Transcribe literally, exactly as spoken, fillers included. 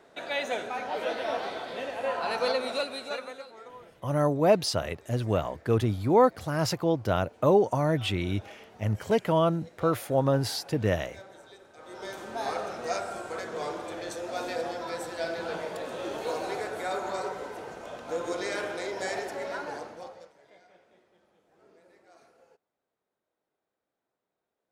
On our website as well, go to your classical dot org and click on Performance Today.